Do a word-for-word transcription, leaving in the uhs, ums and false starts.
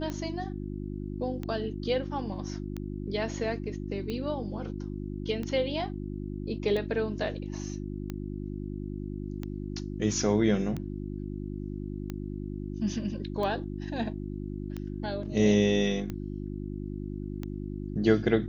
una cena con cualquier famoso, ya sea que esté vivo o muerto. ¿Quién sería y qué le preguntarías? Es obvio, ¿no? ¿Cuál? eh, yo creo